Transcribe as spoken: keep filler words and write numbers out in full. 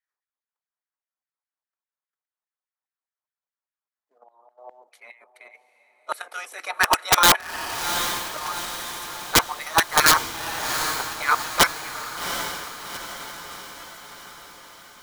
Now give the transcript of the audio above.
Ok, ok. Entonces tú dices que es mejor llevar la moneda ya, digamos,